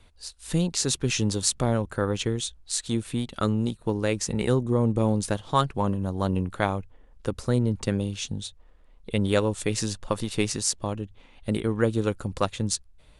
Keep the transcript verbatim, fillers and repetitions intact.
Faint suspicions of spiral curvatures, skew feet, unequal legs, and ill-grown bones that haunt one in a London crowd, the plain intimations, in yellow faces, puffy faces spotted, and irregular complexions,